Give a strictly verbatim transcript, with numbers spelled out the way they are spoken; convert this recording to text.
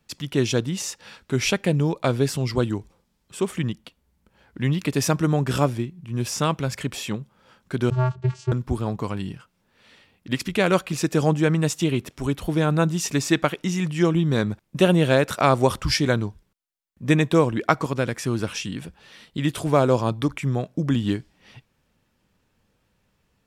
expliquait jadis que chaque anneau avait son joyau, sauf l'unique. L'unique était simplement gravé d'une simple inscription que de rares personnes pourraient encore lire. Il expliqua alors qu'il s'était rendu à Minas Tirith pour y trouver un indice laissé par Isildur lui-même, dernier être à avoir touché l'anneau. Denethor lui accorda l'accès aux archives. Il y trouva alors un document oublié